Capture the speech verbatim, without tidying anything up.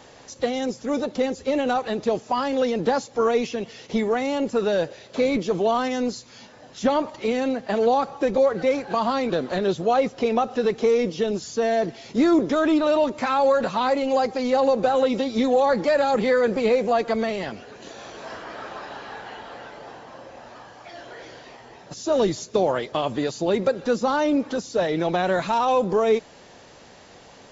stands through the tents, in and out, until finally, in desperation, he ran to the cage of lions, jumped in, and locked the gate behind him. And his wife came up to the cage and said, "You dirty little coward, hiding like the yellow belly that you are, get out here and behave like a man." A silly story, obviously, but designed to say, no matter how brave